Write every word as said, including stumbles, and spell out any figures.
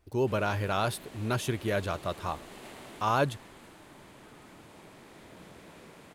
کو براہ راست نشر کیا جاتا تھا۔ آج